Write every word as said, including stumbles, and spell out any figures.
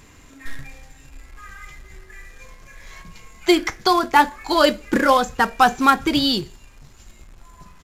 Ты кто такой, просто посмотри!